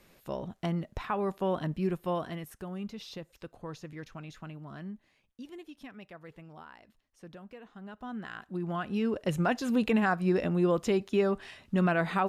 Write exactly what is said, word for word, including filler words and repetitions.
and powerful and beautiful, and it's going to shift the course of your twenty twenty-one, even if you can't make everything live. So don't get hung up on that. We want you as much as we can have you, and we will take you no matter how